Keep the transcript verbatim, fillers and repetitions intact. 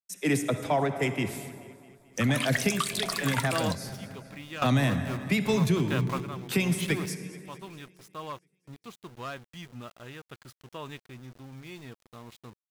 it is authoritative. Amen. A king speaks and it happens. Amen. People do, king speaks. Потом мне стало не то чтобы обидно, а я так испытал некое недоумение, потому что